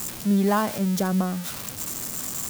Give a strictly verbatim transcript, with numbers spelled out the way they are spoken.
Mila and Jamar